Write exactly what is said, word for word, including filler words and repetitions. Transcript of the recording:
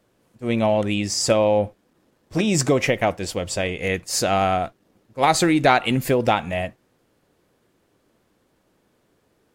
doing all these. So please go check out this website. It's uh, glossary dot infill dot net.